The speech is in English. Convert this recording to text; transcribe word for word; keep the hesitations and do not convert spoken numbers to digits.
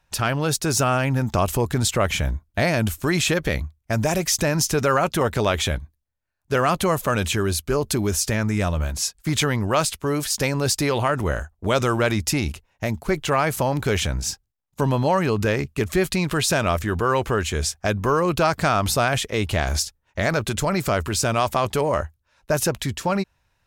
Timeless design and thoughtful construction, and free shipping, and that extends to their outdoor collection. Their outdoor furniture is built to withstand the elements, featuring rust-proof stainless steel hardware, weather-ready teak, and quick-dry foam cushions. For Memorial Day, get fifteen percent off your Burrow purchase at burrow dot com slash acast, and up to twenty-five percent off outdoor. That's up to twenty